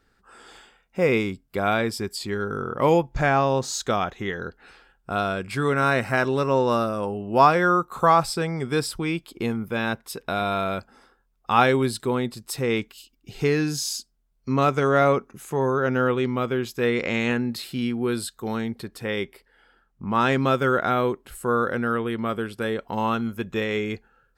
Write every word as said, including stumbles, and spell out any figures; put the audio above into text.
Hey guys, it's your old pal Scott here. Uh, Drew and I had a little uh, wire crossing this week in that uh, I was going to take his mother out for an early Mother's Day, and he was going to take my mother out for an early Mother's Day on the day